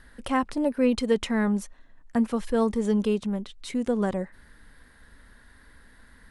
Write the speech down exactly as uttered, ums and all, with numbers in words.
The captain agreed to the terms and fulfilled his engagement to the letter.